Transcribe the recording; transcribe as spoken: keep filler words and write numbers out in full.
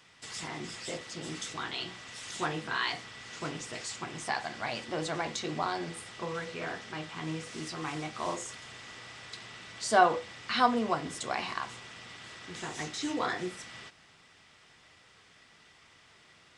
ten, fifteen, twenty, twenty-five, twenty-six, twenty-seven, right? Those are my two ones over here, my pennies. These are my nickels. So how many ones do I have? I've got my two ones.